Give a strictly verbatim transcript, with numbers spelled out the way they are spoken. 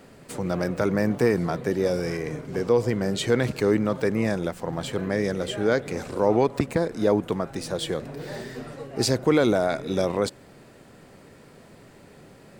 Fundamentalmente en materia de, de dos dimensiones que hoy no tenía en la formación media en la ciudad, que es robótica y automatización. Esa escuela la, la